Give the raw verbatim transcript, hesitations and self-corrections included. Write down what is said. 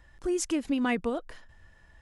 Please give me my book.